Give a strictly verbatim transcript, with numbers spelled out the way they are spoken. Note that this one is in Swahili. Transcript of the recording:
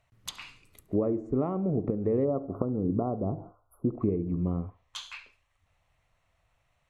Waislamu hupendelea kufanya ibada siku ya Ijumaa.